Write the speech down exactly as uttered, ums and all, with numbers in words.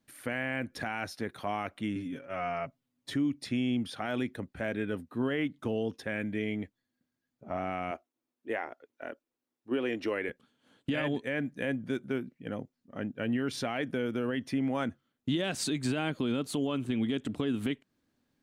fantastic hockey. Uh, two teams, highly competitive, great goaltending. Uh, yeah, I really enjoyed it. Yeah, and well, and, and the the you know on, on your side, the the right team won. Yes, exactly. That's the one thing we get to play the victory.